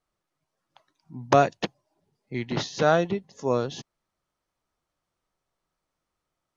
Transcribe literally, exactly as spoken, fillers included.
But he decided first